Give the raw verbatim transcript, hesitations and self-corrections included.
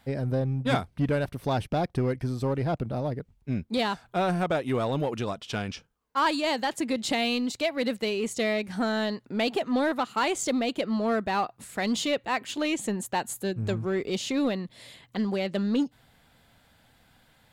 and then yeah. you, you don't have to flash back to it because it's already happened. I like it. Mm. Yeah. Uh, how about you, Ellen? What would you like to change? Ah, uh, yeah, that's a good change. Get rid of the Easter egg hunt. Make it more of a heist and make it more about friendship, actually, since that's the, mm. the root issue and, and where the meat